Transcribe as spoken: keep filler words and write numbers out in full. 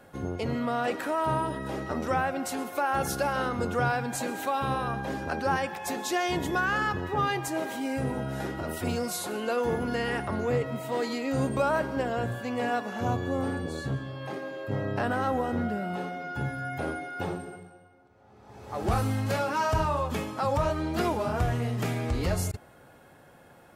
In my car, I'm driving too fast, I'm driving too far. I'd like to change my point of view. I feel so lonely, I'm waiting for you, but nothing ever happens, and I wonder, I wonder how, I wonder why. Yes.